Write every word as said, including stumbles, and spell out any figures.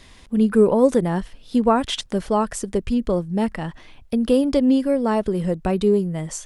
When he grew old enough, he watched the flocks of the people of Mecca and gained a meager livelihood by doing this.